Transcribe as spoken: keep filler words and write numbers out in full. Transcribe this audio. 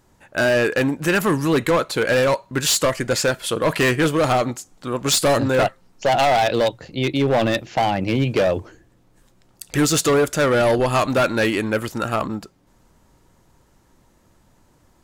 Uh, and they never really got to it. And I, we just started this episode. Okay, here's what happened. We're starting there. It's like, alright, look, you, you want it, fine, here you go. Here's the story of Tyrell, what happened that night and everything that happened.